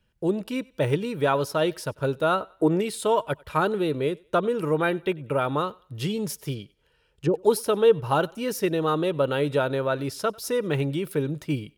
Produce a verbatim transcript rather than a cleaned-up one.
उनकी पहली व्यावसायिक सफलता उन्नीस सौ अट्ठानवे में तमिल रोमांटिक ड्रामा जीन्स थी, जो उस समय भारतीय सिनेमा में बनाई जाने वाली सबसे महंगी फ़िल्म थी।